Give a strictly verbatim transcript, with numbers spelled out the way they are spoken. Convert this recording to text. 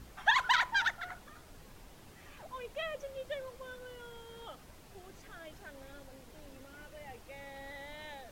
โอ้ยแกฉันดีใจมากๆเลยอ่ะผู้ชายฉันนะมันดีมากเลยอ่ะแก